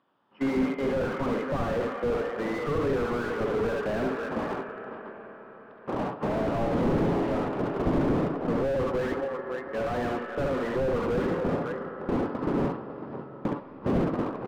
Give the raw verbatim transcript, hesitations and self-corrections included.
G eight twenty-five, so it's the earlier version of the wristband. And also the roller brake, that I am seventy roller brake.